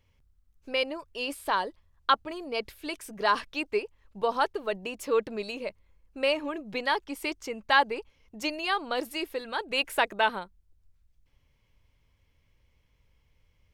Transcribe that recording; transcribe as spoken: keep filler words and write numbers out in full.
ਮੈਨੂੰ ਇਸ ਸਾਲ ਆਪਣੀ ਨੈੱਟਫ਼ਲਿਕਸ ਗ੍ਰਾਹਕੀ 'ਤੇ ਬਹੁਤ ਵੱਡੀ ਛੋਟ ਮਿਲੀ ਹੈ। ਮੈਂ ਹੁਣ ਬਿਨਾਂ ਕਿਸੇ ਚਿੰਤਾ ਦੇ ਜਿੰਨੀਆਂ ਮਰਜ਼ੀ ਫ਼ਿਲਮਾਂ ਦੇਖ ਸਕਦਾ ਹਾਂ।